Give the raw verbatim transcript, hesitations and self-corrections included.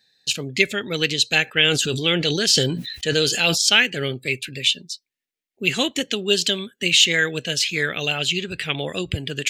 from different religious backgrounds who have learned to listen to those outside their own faith traditions. We hope that the wisdom they share with us here allows you to become more open to the